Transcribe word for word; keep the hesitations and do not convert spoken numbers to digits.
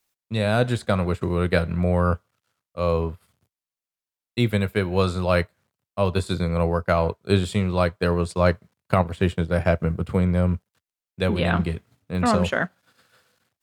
Yeah, I just kinda wish we would've gotten more of even if it wasn't like, "Oh, this isn't gonna work out." It just seems like there was, like, conversations that happened between them that we Yeah. didn't get, and Oh, I'm so sure.